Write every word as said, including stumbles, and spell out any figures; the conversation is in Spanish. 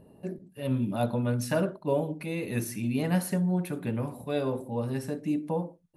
em, a comenzar con que eh, si bien hace mucho que no juego juegos de ese tipo,